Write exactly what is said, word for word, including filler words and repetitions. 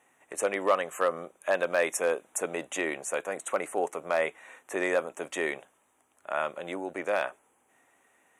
It's only running from end of May to, to mid-June, so I think it's twenty-fourth of May to the eleventh of June, um, and you will be there.